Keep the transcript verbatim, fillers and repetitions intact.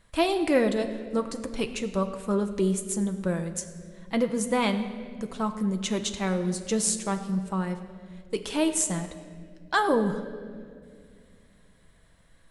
Kay and Gerda looked at the picture book full of beasts and of birds, and it was then, the clock in the church tower was just striking five, that Kay said, "Oh!"